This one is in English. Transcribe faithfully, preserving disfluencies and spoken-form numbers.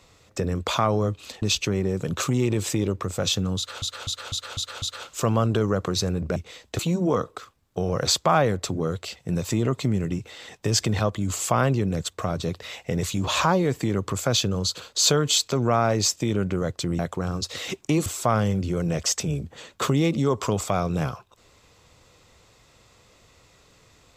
and empower administrative and creative theater professionals from underrepresented backgrounds. If you work or aspire to work in the theater community, this can help you find your next project. And if you hire theater professionals, search the RISE Theater Directory backgrounds. If find your next team, create your profile now.